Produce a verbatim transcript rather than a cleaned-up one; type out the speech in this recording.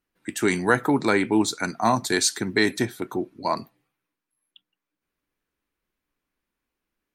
between record labels and artists can be a difficult one.